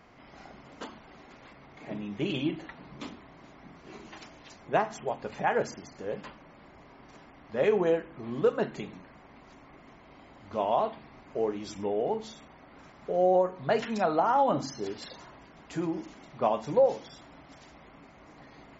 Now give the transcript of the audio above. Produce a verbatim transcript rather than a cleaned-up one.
And indeed, that's what the Pharisees did. They were limiting God or His laws, or making allowances to God's laws.